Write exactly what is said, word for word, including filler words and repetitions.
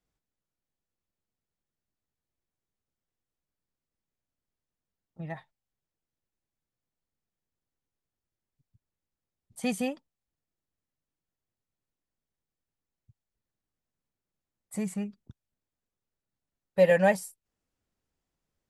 Mira. Sí, sí, sí, sí. Pero no es,